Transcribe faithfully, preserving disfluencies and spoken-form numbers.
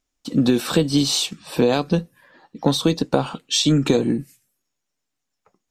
de Friedrich Werth construite par Schinkel.